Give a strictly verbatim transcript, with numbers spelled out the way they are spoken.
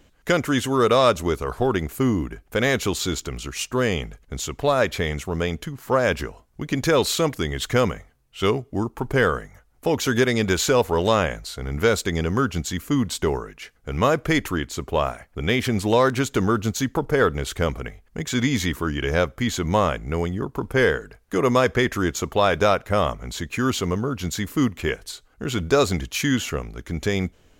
Countries we're at odds with are hoarding food, financial systems are strained, and supply chains remain too fragile. We can tell something is coming, so we're preparing. Folks are getting into self-reliance and investing in emergency food storage. And My Patriot Supply, the nation's largest emergency preparedness company, makes it easy for you to have peace of mind knowing you're prepared. Go to my patriot supply dot com and secure some emergency food kits. There's a dozen to choose from that contain